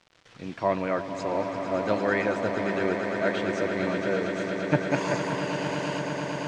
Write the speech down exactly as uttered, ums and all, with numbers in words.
in Conway, Arkansas. Uh, don't worry, it has nothing to do with actually sucking on my toes.